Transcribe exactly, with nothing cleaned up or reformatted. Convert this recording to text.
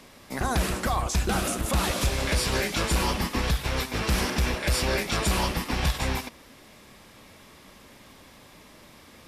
Cause let's fight. Escapism. Escapism.